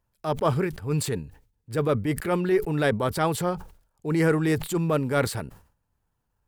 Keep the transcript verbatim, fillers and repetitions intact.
अपहृत हुन्छिन् जब विक्रमले उनलाई बचाउँछ, उनीहरूले चुम्बन गर्छन्।